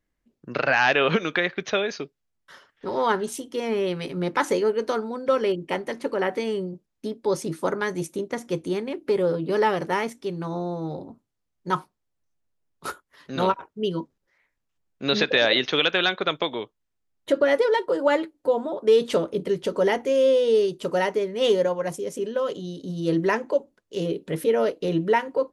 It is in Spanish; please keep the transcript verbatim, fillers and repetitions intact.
Raro, nunca había escuchado eso. No, a mí sí que me, me pasa. Digo que a todo el mundo le encanta el chocolate en tipos y formas distintas que tiene, pero yo la verdad es que no, no, no va No, conmigo. no se te da. Y el chocolate blanco tampoco. Chocolate blanco igual como, de hecho, entre el chocolate, chocolate negro, por así decirlo, y, y el blanco, eh, prefiero el blanco